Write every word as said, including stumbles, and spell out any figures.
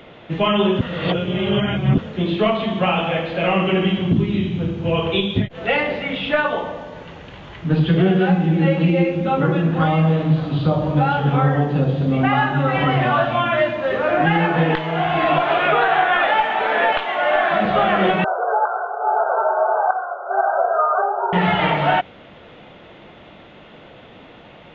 Funnel construction projects that aren't going to be completed with about eight. Nancy Shovel. Mister Goodman, you can leave written comments to supplement your verbal testimony.